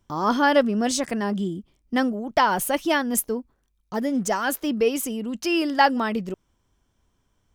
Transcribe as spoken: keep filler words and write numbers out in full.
ಆಹಾರ ವಿಮರ್ಶಕನಾಗಿ, ನಂಗ್ ಊಟ ಅಸಹ್ಯ ಅನ್ನಿಸ್ತು. ಅದನ್ ಜಾಸ್ತಿ ಬೇಯ್ಸಿ ರುಚಿ ಇಲ್ದಾಗ್ ಮಾಡಿದ್ರು.